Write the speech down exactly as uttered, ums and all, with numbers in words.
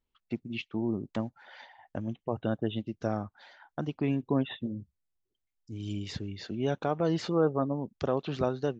tipo de estudo. Então, é muito importante a gente estar adquirindo conhecimento. Isso, isso. E acaba isso levando para outros lados da vida.